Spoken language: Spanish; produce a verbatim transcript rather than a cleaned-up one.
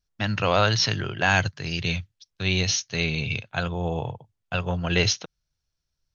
Me han robado el celular, te diré. Estoy este algo algo molesto.